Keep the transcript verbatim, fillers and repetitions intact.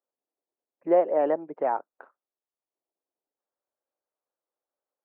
تلاقي الإعلان بتاعك.